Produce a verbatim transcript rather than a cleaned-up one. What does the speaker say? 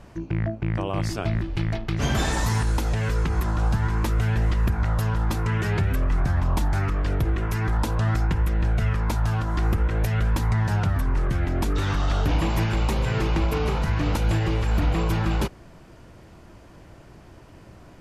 Talasan.